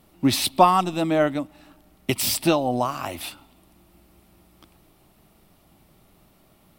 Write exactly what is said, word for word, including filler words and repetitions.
respond to them arrogantly, it's still alive.